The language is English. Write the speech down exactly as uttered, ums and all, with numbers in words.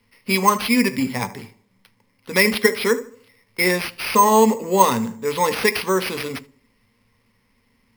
He wants you to be happy. The main scripture is Psalm one. There's only six verses in